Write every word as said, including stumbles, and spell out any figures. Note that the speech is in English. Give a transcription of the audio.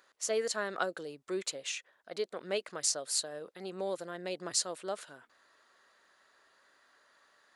Say that I am ugly, brutish. I did not make myself so, any more than I made myself love her.